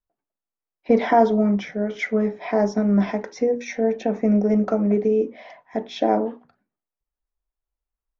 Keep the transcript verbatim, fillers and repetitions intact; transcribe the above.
It has one church which has an active Church of England community at Chau.